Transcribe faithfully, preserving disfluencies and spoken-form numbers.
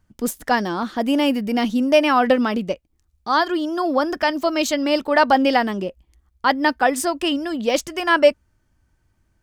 ಪುಸ್ತಕನ ಹದಿನೈದು ದಿನ ಹಿಂದೆನೇ ಆರ್ಡರ್ ಮಾಡಿದ್ದೆ, ಆದ್ರೂ ಇನ್ನೂ ಒಂದ್ ಕನ್ಫರ್ಮೇಷನ್ ಮೇಲ್ ಕೂಡ ಬಂದಿಲ್ಲ ನಂಗೆ. ಅದ್ನ ಕಳ್ಸೋಕೆ ಇನ್ನೂ ಎಷ್ಟ್ ದಿನ ಬೇಕು?